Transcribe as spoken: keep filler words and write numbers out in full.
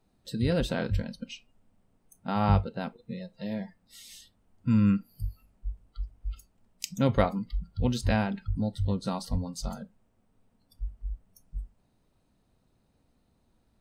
to the other side of the transmission. Ah, but that would be it there. Hmm. No problem. We'll just add multiple exhaust on one side.